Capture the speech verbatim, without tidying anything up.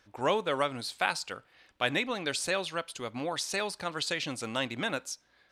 grow their revenues faster by enabling their sales reps to have more sales conversations in ninety minutes,